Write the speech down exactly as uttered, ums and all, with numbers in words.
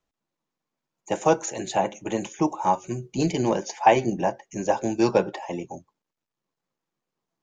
Der Volksentscheid über den Flughafen diente nur als Feigenblatt in Sachen Bürgerbeteiligung.